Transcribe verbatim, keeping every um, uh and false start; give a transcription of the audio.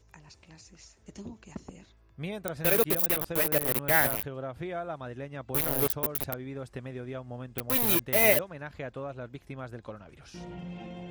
a las clases. ¿Qué tengo que hacer? Mientras en el kilómetro cero de nuestra geografía, la madrileña Puerta del Sol, se ha vivido este mediodía un momento emocionante en el homenaje a todas las víctimas del coronavirus.